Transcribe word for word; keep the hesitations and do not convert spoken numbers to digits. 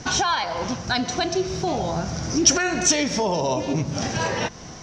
Child, I'm twenty-four. twenty-four?